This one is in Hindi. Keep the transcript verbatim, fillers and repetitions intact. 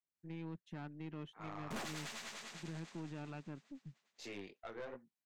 अपनी वो चाँदनी रोशनी में अपने ग्रह को उजाला करते हैं। जी, अगर